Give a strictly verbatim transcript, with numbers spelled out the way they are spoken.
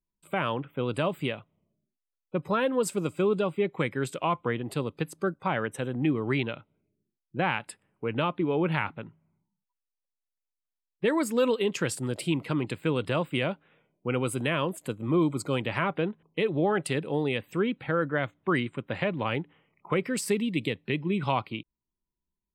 found Philadelphia. The plan was for the Philadelphia Quakers to operate until the Pittsburgh Pirates had a new arena. That would not be what would happen. There was little interest in the team coming to Philadelphia. When it was announced that the move was going to happen, it warranted only a three-paragraph brief with the headline, Quaker City to get big league hockey.